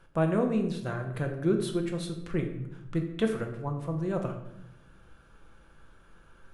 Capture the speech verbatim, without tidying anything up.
By no means, then, can goods which are supreme be different one from the other.